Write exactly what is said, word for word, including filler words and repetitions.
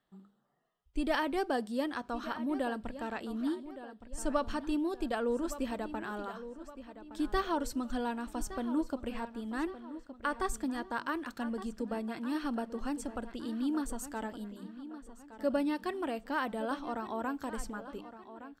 Tidak ada bagian atau hakmu dalam perkara ini, sebab hatimu tidak lurus di hadapan Allah. Kita harus menghela nafas penuh keprihatinan atas kenyataan akan begitu banyaknya hamba Tuhan seperti ini masa sekarang ini. Kebanyakan mereka adalah orang-orang karismatik.